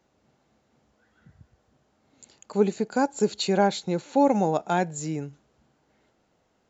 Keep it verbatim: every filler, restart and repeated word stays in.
квалификация вчерашняя формула один